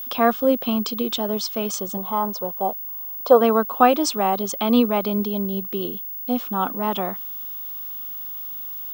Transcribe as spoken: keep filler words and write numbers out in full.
carefully painted each other's faces and hands with it, till they were quite as red as any red Indian need be, if not redder.